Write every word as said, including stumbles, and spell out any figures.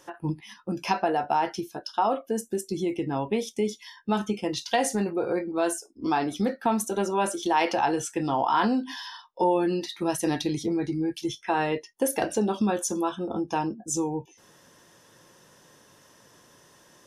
und Kapalabhati vertraut bist, bist du hier genau richtig. Mach dir keinen Stress, wenn du bei irgendwas mal nicht mitkommst oder sowas. Ich leite alles genau an. Und du hast ja natürlich immer die Möglichkeit, das Ganze nochmal zu machen und dann so